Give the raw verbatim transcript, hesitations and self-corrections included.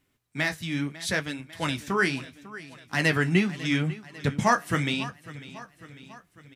Matthew seven twenty-three, I never knew you, depart from me,